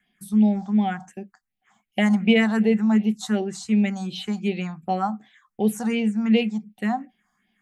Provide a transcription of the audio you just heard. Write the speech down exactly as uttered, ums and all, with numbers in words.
Mezun oldum artık. Yani bir ara dedim hadi çalışayım hani işe gireyim falan. O sıra İzmir'e gittim.